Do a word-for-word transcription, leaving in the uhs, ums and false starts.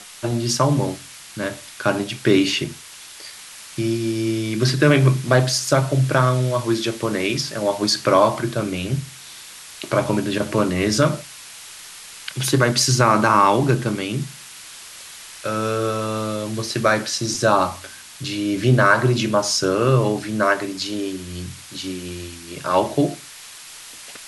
de salmão, né? Carne de peixe. E você também vai precisar comprar um arroz japonês, é um arroz próprio também, para comida japonesa. Você vai precisar da alga também. Ahn, você vai precisar de vinagre de maçã ou vinagre de, de álcool.